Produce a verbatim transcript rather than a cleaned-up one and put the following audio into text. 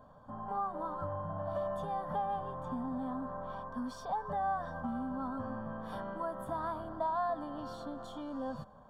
过往，天黑天亮都显得迷惘，我在哪里失去了